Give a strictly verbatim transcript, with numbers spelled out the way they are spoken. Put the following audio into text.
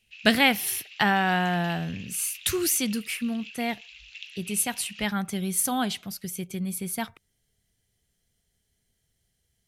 Bref, euh, tous ces documentaires étaient certes super intéressants et je pense que c'était nécessaire